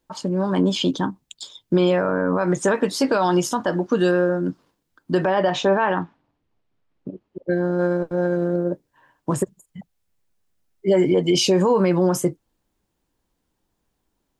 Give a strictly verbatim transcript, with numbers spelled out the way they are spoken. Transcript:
absolument magnifique, hein. Mais, euh, ouais, mais c'est vrai que tu sais qu'en Islande, tu as beaucoup de, de balades à cheval, hein. Euh, euh, bon, c'est- il y a, il y a des chevaux, mais bon, c'est